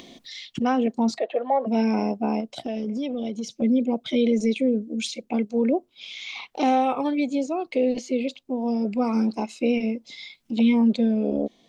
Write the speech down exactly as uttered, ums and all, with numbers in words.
Là, je pense que tout le monde va, va être euh, libre et disponible après les études ou je sais pas le boulot, euh, en lui disant que c'est juste pour euh, boire un café, rien de